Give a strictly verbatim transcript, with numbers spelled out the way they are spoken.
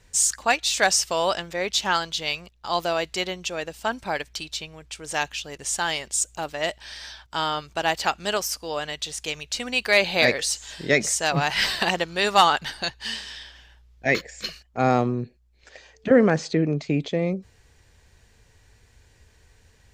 It's quite stressful and very challenging, although I did enjoy the fun part of teaching, which was actually the science of it. Um, but I taught middle school and it just gave me too many gray hairs. Yikes. Yikes. So I, I had to move on. Yikes. Um, during my student teaching,